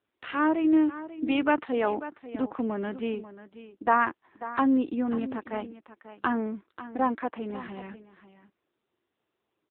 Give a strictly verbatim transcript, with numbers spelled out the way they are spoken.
थारैनो बे बाथ्रायाव दुखु मोनोदि दा आंनि इयुननि थाखाय आं रां खाथायनो हाया।